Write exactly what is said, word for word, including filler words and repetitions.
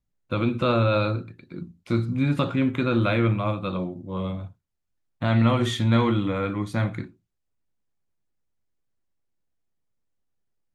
طب انت تديني تقييم كده للعيبة النهاردة لو يعني من أول الشناوي ل- لوسام كده.